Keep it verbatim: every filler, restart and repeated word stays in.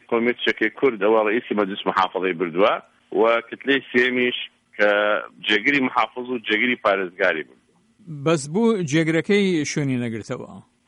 کۆمیتێکی کورد ئەوە ڕئیسی مەجلیس محافەڵەی بردووە و کتلەی سێمیش کە جێگری محافظ و جێگری پارێزگاری بردووە. بەس بوو جێگرەکەی شوێنی نەگرتەوە؟